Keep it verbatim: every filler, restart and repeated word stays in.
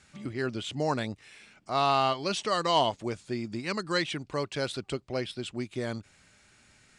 you here this morning. Uh, let's start off with the, the immigration protest that took place this weekend.